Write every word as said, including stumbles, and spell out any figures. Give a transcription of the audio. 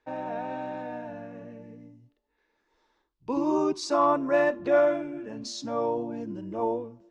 Boots on red dirt and snow in the north,